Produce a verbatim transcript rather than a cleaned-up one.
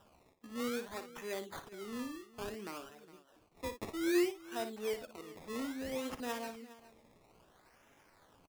You have drenched me and mine for two hundred and two years, madam.